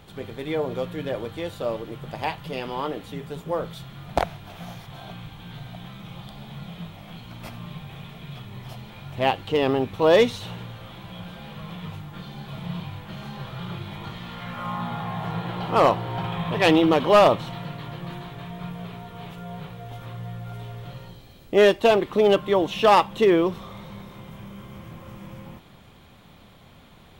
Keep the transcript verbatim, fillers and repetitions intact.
Let's make a video and go through that with you. So let me put the hat cam on and see if this works. Hat cam in place. Oh, I think I need my gloves. Yeah, it's time to clean up the old shop too.